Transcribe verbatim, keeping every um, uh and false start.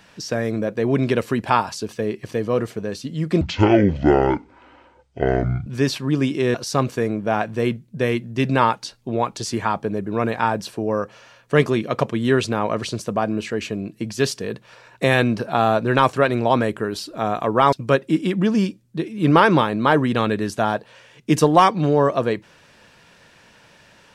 saying that they wouldn't get a free pass if they if they voted for this. You can tell that um, this really is something that they they did not want to see happen. They've been running ads for, frankly, a couple of years now, ever since the Biden administration existed. And uh, they're now threatening lawmakers uh, around. But it, it really, in my mind, my read on it is that it's a lot more of a